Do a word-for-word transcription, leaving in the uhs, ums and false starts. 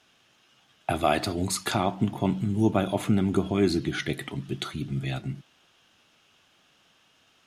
Erweiterungskarten konnten nur bei offenem Gehäuse gesteckt und betrieben werden.